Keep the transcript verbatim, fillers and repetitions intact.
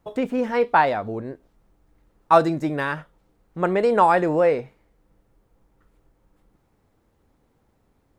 ที่พี่ให้ไปอ่ะบุญเอาจริงๆนะมันไม่ได้น้อยเลยเว้ย